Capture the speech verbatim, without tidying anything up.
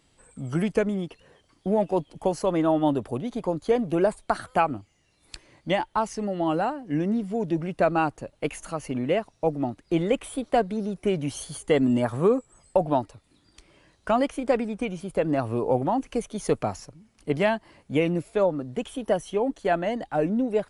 glutaminique, où on consomme énormément de produits qui contiennent de l'aspartame, bien à ce moment-là, le niveau de glutamate extracellulaire augmente et l'excitabilité du système nerveux augmente. Quand l'excitabilité du système nerveux augmente, qu'est-ce qui se passe? Eh bien, il y a une forme d'excitation qui amène à une ouverture